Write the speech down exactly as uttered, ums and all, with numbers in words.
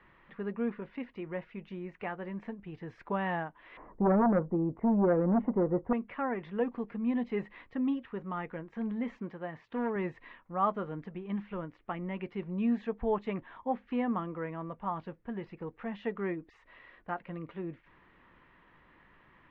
with a group of fifty refugees gathered in Saint Peter's Square. The aim of the two-year initiative is to encourage local communities to meet with migrants and listen to their stories, rather than to be influenced by negative news reporting or fear-mongering on the part of political pressure groups. That can include